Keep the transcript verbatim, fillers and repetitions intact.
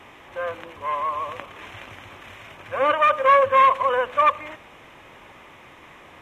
Terva droga, ale